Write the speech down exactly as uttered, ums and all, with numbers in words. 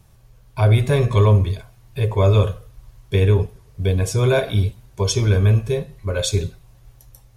Habita en Colombia, Ecuador, Perú, Venezuela y, posiblemente, Brasil.